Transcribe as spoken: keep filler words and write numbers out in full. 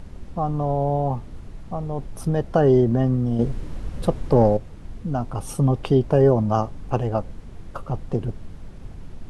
あのーあの、冷たい麺に、ちょっと、なんか酢の効いたようなタレがかかってる